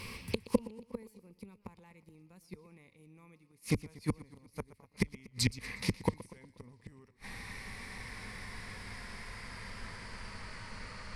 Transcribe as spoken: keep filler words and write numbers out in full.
Comunque si continua a parlare di invasione e in nome di questa invasione sono state fatte leggi che consentono che ora